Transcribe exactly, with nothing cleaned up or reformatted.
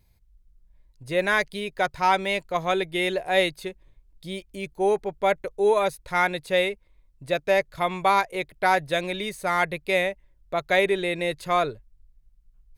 जेना कि कथामे कहल गेल अछि कि इकोप पट ओ स्थान छै जतय खम्बा एकटा जङ्गली साँढ़केँ पकड़ि लेने छल।